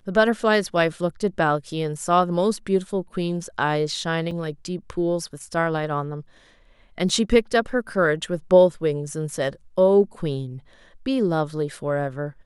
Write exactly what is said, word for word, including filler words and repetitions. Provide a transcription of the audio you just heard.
The butterfly's wife looked at Balki and saw the most beautiful queen's eyes shining like deep pools with starlight on them, and she picked up her courage with both wings and said, "O queen, be lovely forever."